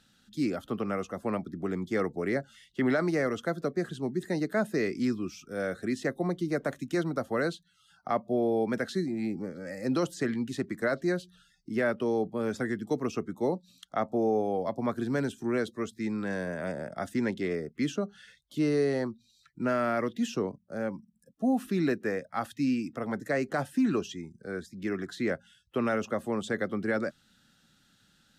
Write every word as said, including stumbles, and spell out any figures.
αυτών των αεροσκαφών από την πολεμική αεροπορία, και μιλάμε για αεροσκάφη τα οποία χρησιμοποιήθηκαν για κάθε είδους ε, χρήση, ακόμα και για τακτικές μεταφορές από, μεταξύ, εντός της ελληνικής επικράτειας για το στρατιωτικό προσωπικό από απομακρυσμένες φρουρές προς την ε, Αθήνα και πίσω. Και να ρωτήσω ε, πού οφείλεται αυτή πραγματικά η καθήλωση ε, στην κυριολεξία των αεροσκαφών σε εκατόν τριάντα.